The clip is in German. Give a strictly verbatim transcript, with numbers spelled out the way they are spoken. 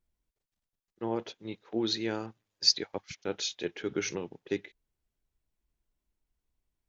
Nord-Nikosia ist die Hauptstadt der türkischen Republik.